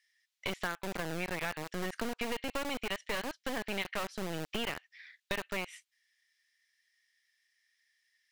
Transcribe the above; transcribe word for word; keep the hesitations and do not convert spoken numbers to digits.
estaba comprando mi regalo. Entonces como que ese tipo de mentiras piadosas pues al fin y al cabo son mentiras, pero pues